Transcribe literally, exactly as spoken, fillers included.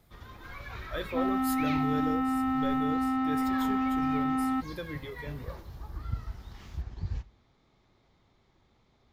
I followed slum dwellers, beggars, destitute children with a video camera.